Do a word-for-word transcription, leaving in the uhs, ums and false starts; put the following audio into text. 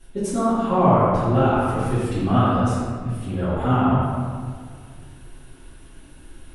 It's not hard to laugh for fifty miles if you know how.